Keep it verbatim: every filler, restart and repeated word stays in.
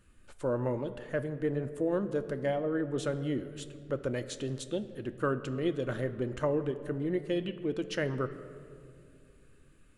For a moment, having been informed that the gallery was unused, but the next instant it occurred to me that I had been told it communicated with a chamber.